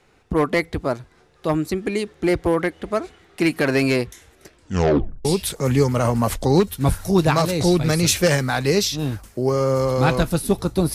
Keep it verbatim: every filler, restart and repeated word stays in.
प्रोटेक्ट पर, तो हम सिंपली प्ले प्रोटेक्ट पर क्लिक कर देंगे। اليوم راهو مفقود مفقود مفقود مانيش فاهم علاش و معناتها في السوق التونسي